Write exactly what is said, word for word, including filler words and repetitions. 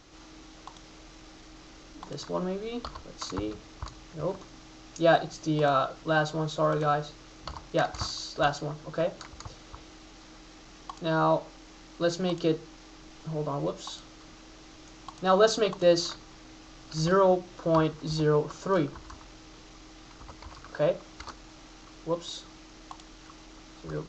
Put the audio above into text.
This one maybe? Let's see. Nope. Yeah, it's the uh, last one. Sorry, guys. Yeah, it's last one. Okay. Now, let's make it... Hold on, whoops. Now, let's make this zero point zero three. Okay. Whoops. zero